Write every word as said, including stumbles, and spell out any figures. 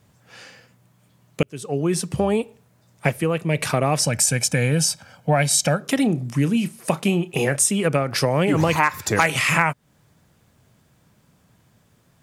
But there's always a point, I feel like my cutoff's like six days, where I start getting really fucking antsy about drawing. You I'm like, have to. I have